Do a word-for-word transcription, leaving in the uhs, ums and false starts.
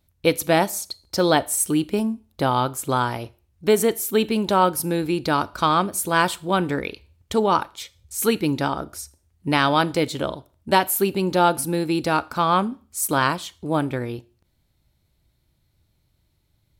It's best to let sleeping dogs lie. Visit sleepingdogsmovie.com slash Wondery to watch Sleeping Dogs, now on digital. That's sleepingdogsmovie.com slash Wondery.